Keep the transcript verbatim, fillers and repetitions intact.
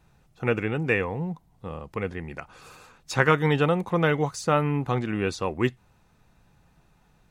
전해드리는 내용 어, 보내드립니다. 자가격리자는 코로나십구 확산 방지를 위해서 위